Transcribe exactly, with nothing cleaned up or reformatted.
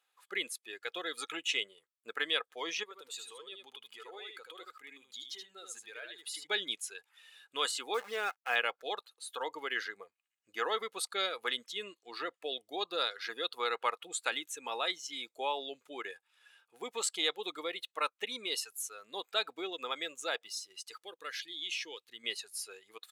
в принципе, которые в заключении. Например, позже в этом сезоне будут герои, которых принудительно забирали в психбольницы. Ну а сегодня аэропорт строгого режима. Герой выпуска Валентин уже полгода живет в аэропорту столицы Малайзии Куала-Лумпуре. В выпуске я буду говорить про три месяца, но так было на момент записи. С тех пор прошли еще три месяца. И вот в